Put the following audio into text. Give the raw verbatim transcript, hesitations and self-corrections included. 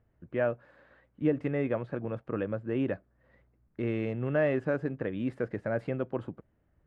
golpeado, y él tiene, digamos, algunos problemas de ira. Eh, en una de esas entrevistas que están haciendo por su